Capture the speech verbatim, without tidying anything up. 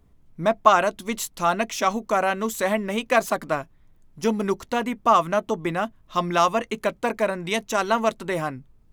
ਮੈਂ ਭਾਰਤ ਵਿੱਚ ਸਥਾਨਕ ਸ਼ਾਹੂਕਾਰਾਂ ਨੂੰ ਸਹਿਣ ਨਹੀਂ ਕਰ ਸਕਦਾ ਜੋ ਮਨੁੱਖਤਾ ਦੀ ਭਾਵਨਾ ਤੋਂ ਬਿਨਾਂ ਹਮਲਾਵਰ ਇਕੱਤਰ ਕਰਨ ਦੀਆਂ ਚਾਲਾਂ ਵਰਤਦੇ ਹਨ।